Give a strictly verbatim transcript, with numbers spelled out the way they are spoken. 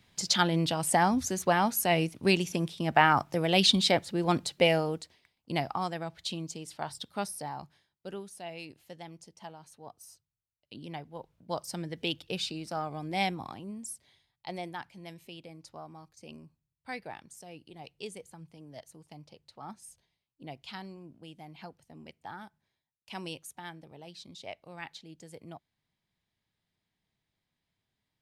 to challenge ourselves as well. So really thinking about the relationships we want to build, you know, are there opportunities for us to cross-sell, but also for them to tell us what's, you know, what, what some of the big issues are on their minds. And then that can then feed into our marketing program. So, you know, is it something that's authentic to us? You know, can we then help them with that? Can we expand the relationship, or actually does it not?